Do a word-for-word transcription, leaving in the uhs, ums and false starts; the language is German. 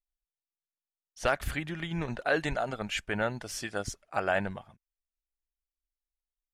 Sag Fridolin und all den anderen Spinnern, dass sie das alleine machen.